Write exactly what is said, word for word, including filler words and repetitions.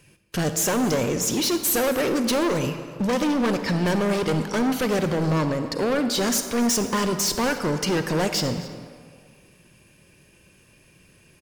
But some days, you should celebrate with jewelry. Whether you want to commemorate an unforgettable moment or just bring some added sparkle to your collection,